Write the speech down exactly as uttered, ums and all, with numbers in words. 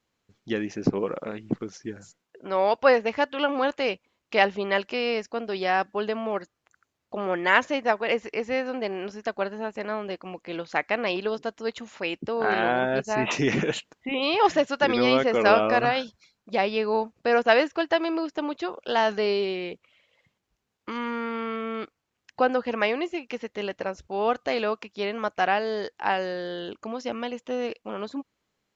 Ya dices, ahora, ay, pues ya. No, pues deja tú la muerte, que al final que es cuando ya Voldemort como nace, ¿te acuerdas? Ese ese es donde, no sé si te acuerdas de esa escena donde como que lo sacan ahí, luego está todo hecho feto y luego Ah, sí, empieza. sí, Sí, o sea, eso sí, también ya no me dices, oh, acordaba. caray, ya llegó. Pero ¿sabes cuál también me gusta mucho? La de mm, cuando Hermione dice que se teletransporta y luego que quieren matar al, al, ¿cómo se llama el este? de- bueno, no es un